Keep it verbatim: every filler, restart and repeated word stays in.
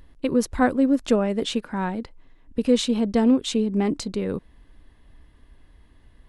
It was partly with joy that she cried, because she had done what she had meant to do.